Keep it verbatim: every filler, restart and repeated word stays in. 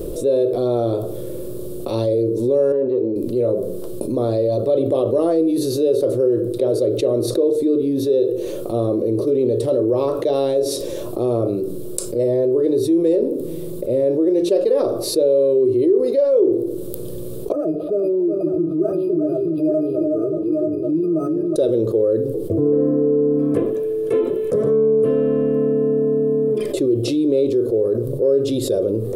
that uh, I've learned, and you know, my uh, buddy Bob Ryan uses this. I've heard guys like John Schofield use it, um, including a ton of rock guys. Um, and we're going to zoom in, and we're going to check it out. So here we go. All right, so the progression of the E minor seven chord to a G major chord, or a G seven.